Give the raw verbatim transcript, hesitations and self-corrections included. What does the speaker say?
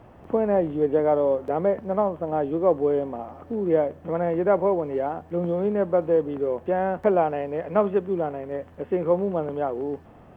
ဖွင့်တဲ့ရွေချက်ကတော့ဒါမဲ့၂၀၁၅ရွေးကောက်ပွဲမှာအခုကမြန်မာနိုင်ငံရဲတပ်ဖွဲ့ဝင်တွေကလုံခြုံရေးနဲ့ပတ်သက်ပြီးတော့ပြန်ဖက်လာနိုင်တဲ့အနောက်ရှက်ပြုလာနိုင်တဲ့အစိန်ခေါ်မှုမှန်သမျှကို